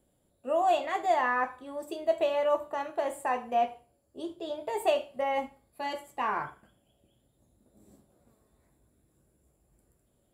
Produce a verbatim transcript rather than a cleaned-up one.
Draw another arc using the pair of compass such that it intersects the first arc.